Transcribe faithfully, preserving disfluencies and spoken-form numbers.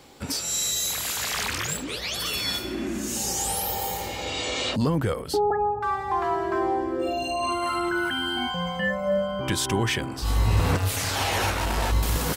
Logos, distortions,